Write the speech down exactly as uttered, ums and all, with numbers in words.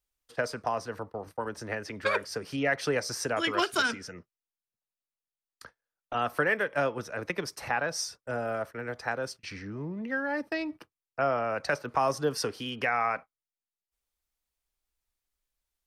tested positive for performance-enhancing drugs, so he actually has to sit out like, the rest of the a... season. Uh, Fernando uh, was, I think it was Tatis, uh, Fernando Tatis Junior, I think, uh, tested positive, so he got